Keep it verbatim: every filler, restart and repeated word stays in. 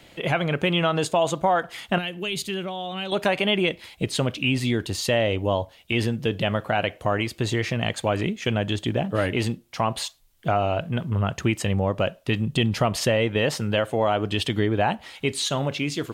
having an opinion on this falls apart and I wasted it all and I look like an idiot. It's so much easier to say, well, isn't the Democratic Party's position X Y Z? Shouldn't I just do that? Right. Isn't Trump's, uh, no, not tweets anymore, but didn't didn't Trump say this and therefore I would just agree with that? It's so much easier for